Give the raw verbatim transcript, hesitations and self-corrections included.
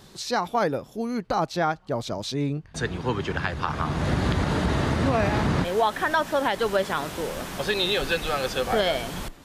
吓坏了，呼吁大家要小心。这你会不会觉得害怕哈？会啊，我看到车牌就不会想要坐了。老师，你已经有认出那个车牌？对。